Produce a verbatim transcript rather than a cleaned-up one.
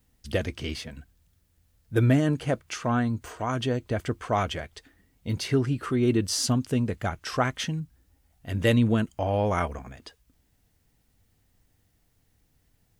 dedication. The man kept trying project after project until he created something that got traction, and then he went all out on it.